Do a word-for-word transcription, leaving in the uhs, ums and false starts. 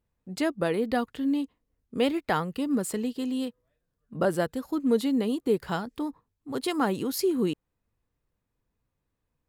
جب بڑے ڈاکٹر نے میرے ٹانگ کے مسئلے کے لیے بذات خود مجھے نہیں دیکھا تو مجھے مایوسی ہوئی۔